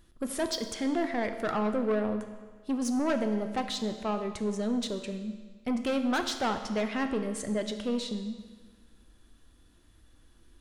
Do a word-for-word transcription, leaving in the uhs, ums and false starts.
With such a tender heart for all the world, he was more than an affectionate father to his own children, and gave much thought to their happiness and education.